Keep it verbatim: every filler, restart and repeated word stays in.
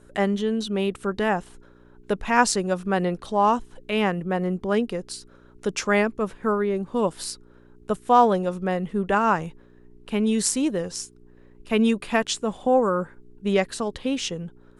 engines made for death, the passing of men in cloth and men in blankets, the tramp of hurrying hoofs, the falling of men who die. Can you see this? Can you catch the horror, the exultation,